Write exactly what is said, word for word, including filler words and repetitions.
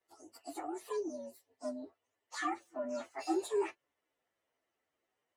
tape is also used in California for internet